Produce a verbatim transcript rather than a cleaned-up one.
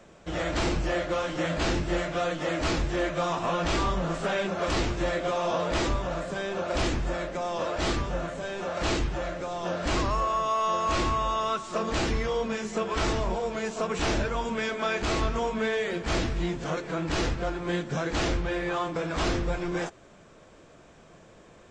ये गूंजेगा ये गूंजेगा ये गूंजेगा हाँ नाम हुसैन का गूंजेगा हुसैन का गूंजेगा हुसैन का गूंजेगा। सब गलियों में सब गाँवों में सब शहरों में मैदानों में की धड़कन धड़कन में घर घर में आंगन आंगन में